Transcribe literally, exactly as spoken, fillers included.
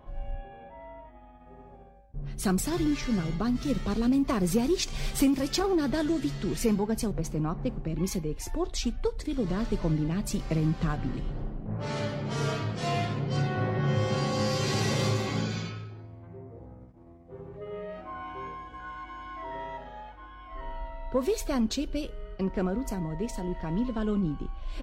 Samsari, mișunau, bancheri, parlamentari, ziariști se întreceau în a da lovituri, se îmbogățeau peste noapte cu permise de export și tot felul de alte combinații rentabile. Povestea începe în cămăruța modestă a lui Camille Valonidi,